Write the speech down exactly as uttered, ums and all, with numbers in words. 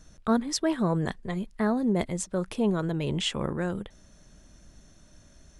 On his way home that night, Alan met Isabel King on the main shore road.